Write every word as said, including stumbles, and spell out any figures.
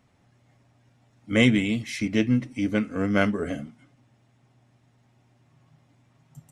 Maybe she didn't even remember him.